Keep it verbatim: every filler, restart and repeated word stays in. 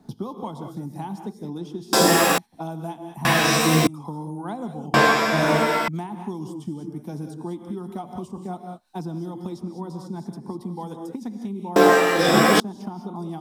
Spilled pork is a fantastic, delicious snack uh, that has incredible uh, macros to it because it's great pre-workout, post-workout, as a meal replacement, or as a snack. It's a protein bar that tastes like a candy bar, one hundred percent chocolate on the outside.